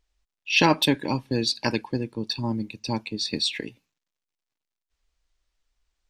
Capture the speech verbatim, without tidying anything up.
Sharp took office at a critical time in Kentucky's history.